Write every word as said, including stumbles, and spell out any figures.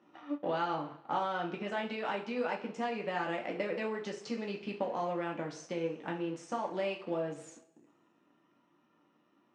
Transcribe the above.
Wow. Um, because I do, I do, I can tell you that I, I there, there were just too many people all around our state. I mean, Salt Lake was